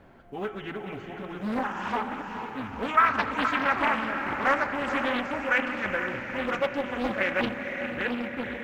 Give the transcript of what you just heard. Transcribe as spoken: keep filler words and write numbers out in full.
wowe ugira umufuka uraza kwishimira kandi uraza kwishimira umufuka urayigenda ungura gato kumukayega rero